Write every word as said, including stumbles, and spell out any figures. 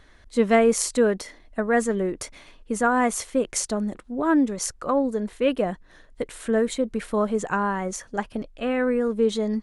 Gervais stood, irresolute, his eyes fixed on that wondrous golden figure that floated before his eyes like an aerial vision